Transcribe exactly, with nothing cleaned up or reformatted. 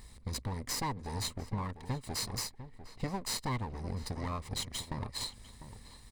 As Blake said this with marked emphasis, he looked steadily into the officer's face.